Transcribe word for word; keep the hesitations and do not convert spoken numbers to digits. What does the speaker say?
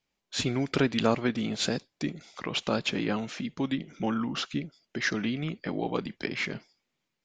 Si nutre di larve di insetti, crostacei anfipodi, molluschi, pesciolini e uova di pesce.